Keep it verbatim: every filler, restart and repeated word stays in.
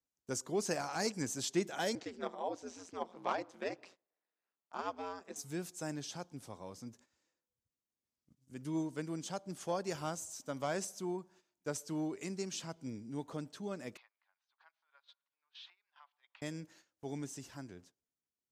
Das große Ereignis, es steht eigentlich noch aus, es ist noch weit weg, aber es wirft seine Schatten voraus. Und wenn du, wenn du einen Schatten vor dir hast, dann weißt du, dass du in dem Schatten nur Konturen erkennen kannst. Du kannst nur das nur schemenhaft erkennen, worum es sich handelt.